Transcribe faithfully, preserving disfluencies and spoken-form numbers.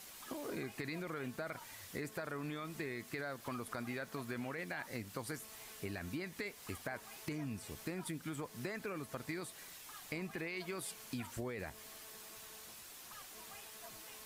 ¿no? Eh, queriendo reventar esta reunión de que era con los candidatos de Morena. Entonces, el ambiente está tenso, tenso incluso dentro de los partidos, entre ellos y fuera.